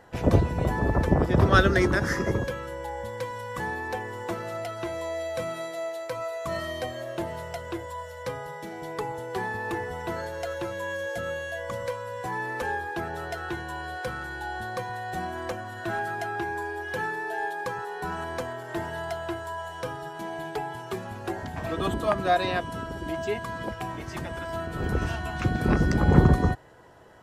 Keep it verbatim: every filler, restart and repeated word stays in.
मुझे तो मालूम नहीं था। तो दोस्तों हम जा रहे हैं अब नीचे नीचे का